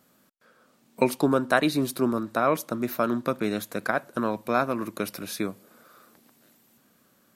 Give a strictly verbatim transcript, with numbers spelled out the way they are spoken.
Els comentaris instrumentals també fan un paper destacat en el pla de l'orquestració.